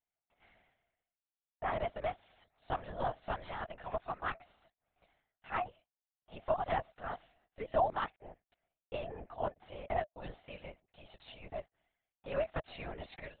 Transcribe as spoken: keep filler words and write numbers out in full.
Der er en sms, som lyder sådan her. Den kommer fra Max. Hej, de får deres straf ved lovmagten. Ingen grund til at udstille disse tyve. Det er jo ikke for tyvenes skyld,